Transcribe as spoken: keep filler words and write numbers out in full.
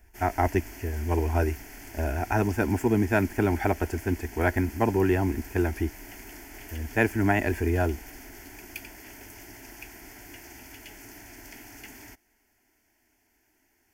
أعطيك برضو هذه آه هذا مفروض المثال نتكلم في حلقة الفنتك، ولكن برضو اللي هم نتكلم فيه. آه تعرف إنه معي ألف ريال،